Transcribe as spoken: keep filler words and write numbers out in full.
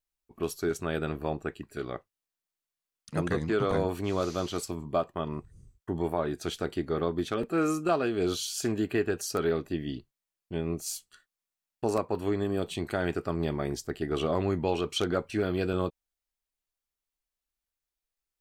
Po prostu jest na jeden wątek i tyle. Tam okay, dopiero okay. w New Adventures of Batman próbowali coś takiego robić, ale to jest dalej, wiesz, syndicated serial T V. Więc poza podwójnymi odcinkami to tam nie ma nic takiego, że o mój Boże, przegapiłem jeden odcinek.